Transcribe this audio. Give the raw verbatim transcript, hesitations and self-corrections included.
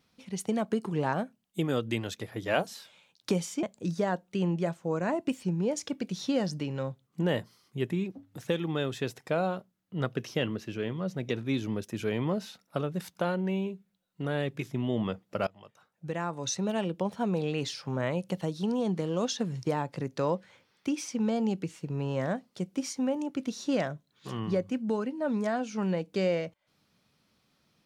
Χριστίνα Πίκουλα. Είμαι ο Ντίνος Κεχαγιάς. Και εσύ για την διαφορά επιθυμίας και επιτυχίας, Ντίνο. Ναι, γιατί θέλουμε ουσιαστικά να πετυχαίνουμε στη ζωή μας, να κερδίζουμε στη ζωή μας, αλλά δεν φτάνει να επιθυμούμε πράγματα. Μπράβο, σήμερα λοιπόν θα μιλήσουμε και θα γίνει εντελώς ευδιάκριτο τι σημαίνει επιθυμία και τι σημαίνει επιτυχία. Mm. Γιατί μπορεί να μοιάζουν και